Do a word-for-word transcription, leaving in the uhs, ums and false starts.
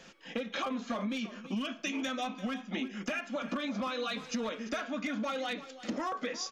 It comes from me lifting them up with me. That's what brings my life joy. That's what gives my life purpose.